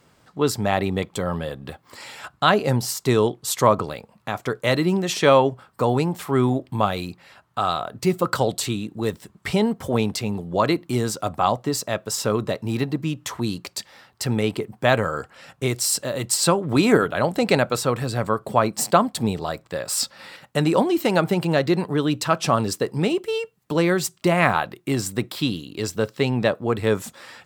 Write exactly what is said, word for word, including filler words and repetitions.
was Maddie McDermott. I am still struggling after editing the show, going through my uh, difficulty with pinpointing what it is about this episode that needed to be tweaked to make it better. It's uh, it's so weird. I don't think an episode has ever quite stumped me like this. And the only thing I'm thinking I didn't really touch on is that maybe Blair's dad is the key, is the thing that would have